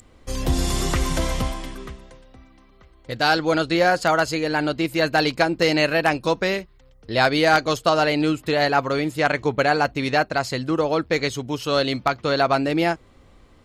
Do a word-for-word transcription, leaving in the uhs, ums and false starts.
¿Qué tal? Buenos días. Ahora siguen las noticias de Alicante en Herrera en COPE. Le había costado a la industria de la provincia recuperar la actividad tras el duro golpe que supuso el impacto de la pandemia.